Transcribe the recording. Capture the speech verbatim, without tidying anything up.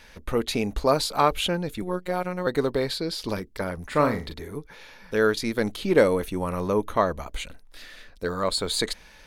a Protein Plus option if you work out on a regular basis, like I'm trying to do. There's even keto if you want a low-carb option. There are also six